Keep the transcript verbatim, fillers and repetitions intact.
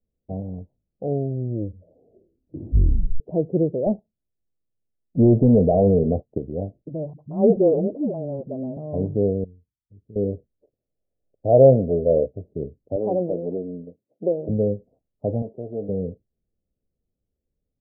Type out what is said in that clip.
어, 오, 잘 들으세요? 요즘에 나오는 음악들이요? 네, 아이들 엄청 많이 나오잖아요. 아이들, 이제, 잘은 몰라요, 사실. 잘은 잘 모르겠는데. 네. 근데 가장 최근에